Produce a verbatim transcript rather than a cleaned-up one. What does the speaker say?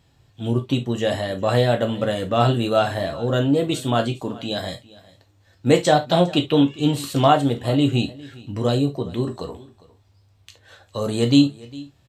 मूर्ति पूजा है, बाह्य आडंबर है, बाल विवाह है और अन्य भी सामाजिक कुरीतियां हैं। मैं चाहता हूं कि तुम इन समाज में फैली हुई बुराइयों को दूर करो और यदि